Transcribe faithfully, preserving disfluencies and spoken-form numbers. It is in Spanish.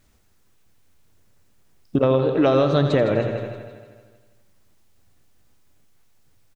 Los, los dos son chéveres.